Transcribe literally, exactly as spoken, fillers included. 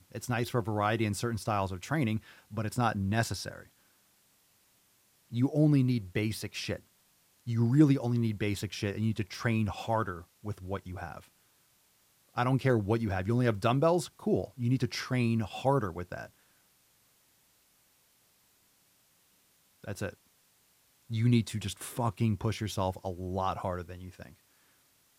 It's nice for variety in certain styles of training, but it's not necessary. You only need basic shit. You really only need basic shit, and you need to train harder with what you have. I don't care what you have. You only have dumbbells? Cool. You need to train harder with that. That's it. You need to just fucking push yourself a lot harder than you think.